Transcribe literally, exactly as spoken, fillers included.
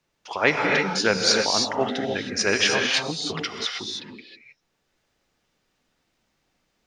Freiheit und Selbstverantwortung in der Gesellschafts- und Wirtschaftspolitik.